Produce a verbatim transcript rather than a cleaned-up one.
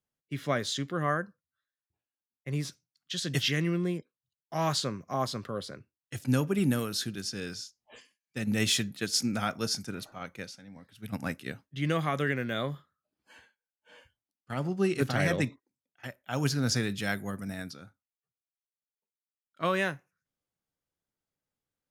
He flies super hard, and he's just a if, genuinely awesome, awesome person. If nobody knows who this is, then they should just not listen to this podcast anymore because we don't like you. Do you know how they're going to know? Probably the if title. I had to, I, I was going to say the Jaguar Bonanza. Oh, yeah.